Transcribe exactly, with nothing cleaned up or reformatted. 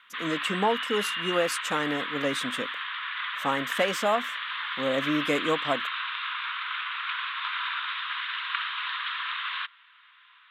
in the tumultuous U S China relationship. Find Face Off wherever you get your podcasts.